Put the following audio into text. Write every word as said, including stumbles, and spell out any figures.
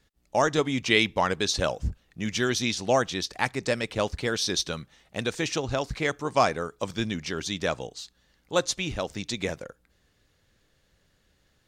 R W J Barnabas Health, New Jersey's largest academic healthcare system and official healthcare provider of the New Jersey Devils. Let's be healthy together.